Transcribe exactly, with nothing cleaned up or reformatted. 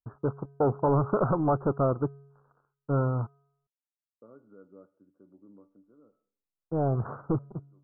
İşte futbol falan maç atardık. Ee, Daha güzel bir aktivite bugün bakınca da. Yani.